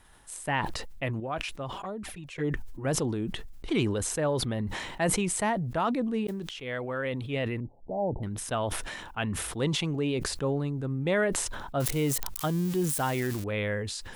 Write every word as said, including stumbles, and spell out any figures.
sat and watched the hard-featured, resolute, pitiless salesman as he sat doggedly in the chair wherein he had installed himself, unflinchingly extolling the merits of his undesired wares,